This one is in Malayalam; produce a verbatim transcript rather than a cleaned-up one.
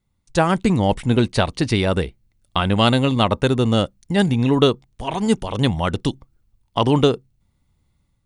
സ്റ്റാർട്ടിംഗ് ഓപ്ഷനുകൾ ചർച്ച ചെയ്യാതെ അനുമാനങ്ങൾ നടത്തരുതെന്ന് ഞാൻ നിങ്ങളോട് പറഞ്ഞു പറഞ്ഞു മടുത്തു, അതോണ്ട്